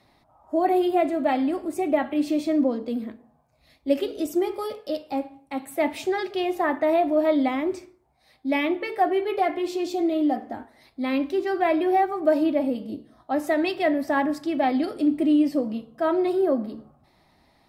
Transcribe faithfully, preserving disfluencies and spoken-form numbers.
हो रही है जो वैल्यू, उसे डेप्रिसिएशन बोलते हैं। लेकिन इसमें कोई एक्सेप्शनल केस आता है, वो है लैंड। लैंड पे कभी भी डेप्रिसिएशन नहीं लगता। लैंड की जो वैल्यू है वो वही रहेगी और समय के अनुसार उसकी वैल्यू इंक्रीज होगी, कम नहीं होगी।